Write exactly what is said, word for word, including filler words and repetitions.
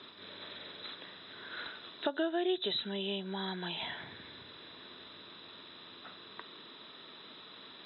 Поговорите с моей мамой.